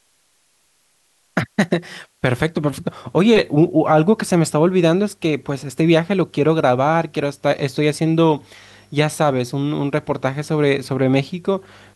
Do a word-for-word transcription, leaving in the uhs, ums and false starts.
Perfecto, perfecto. Oye, u- u- algo que se me estaba olvidando es que pues este viaje lo quiero grabar, quiero estar, estoy haciendo, ya sabes, un, un reportaje sobre, sobre México,